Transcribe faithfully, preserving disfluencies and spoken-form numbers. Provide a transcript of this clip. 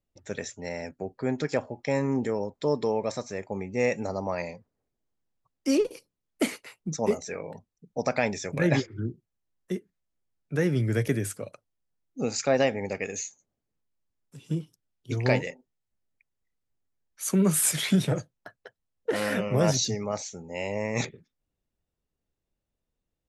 えっとですね、僕の時は保険料と動画撮影込みでななまん円。えそうなんでえ、すよ。お高いんですよ、こダれ。イビングえ、ダイビングだけですか？うん、スカイダイビングだけです。え、やば。一回で。そんなするんや。うーん、マジか。はしますね。